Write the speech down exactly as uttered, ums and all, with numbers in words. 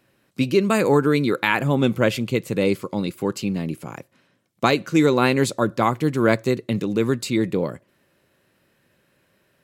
Begin by ordering your at-home impression kit today for only fourteen ninety-five. Byte Clear aligners are doctor-directed and delivered to your door.